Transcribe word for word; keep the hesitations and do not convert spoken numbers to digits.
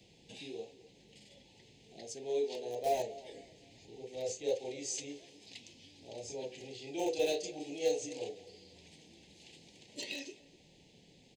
kiwa anasema wewe bwana habari huko tunasikia polisi anasema tunishindio utaratibu dunia nzima huko